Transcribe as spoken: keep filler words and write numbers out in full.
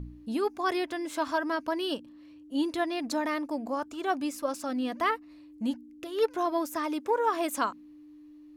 यो पर्यटन सहरमा पनि इन्टरनेट जडानको गति र विश्वसनीयता निकै प्रभावशाली पो रहेछ।